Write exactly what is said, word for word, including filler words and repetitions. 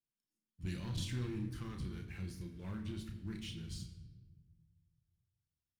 The Australian continent has the largest richness